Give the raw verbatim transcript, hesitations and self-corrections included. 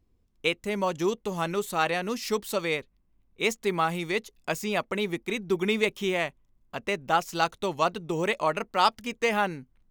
ਇੱਥੇ ਮੌਜੂਦ ਤੁਹਾਨੂੰ ਸਾਰਿਆਂ ਨੂੰ ਸ਼ੁਭ ਸਵੇਰ। ਇਸ ਤਿਮਾਹੀ ਵਿੱਚ ਅਸੀਂ ਆਪਣੀ ਵਿਕਰੀ ਦੁੱਗਣੀ ਵੇਖੀ ਹੈ ਅਤੇ ਦਸ ਲੱਖ ਤੋਂ ਵੱਧ ਦੂਹਰੇ ਆਰਡਰ ਪ੍ਰਾਪਤ ਕੀਤੇ ਹਨ।